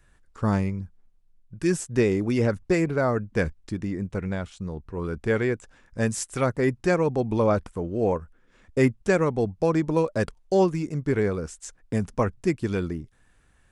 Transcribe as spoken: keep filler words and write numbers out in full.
crying, "This day we have paid our debt to the international proletariat and struck a terrible blow at the war, a terrible body blow at all the imperialists, and particularly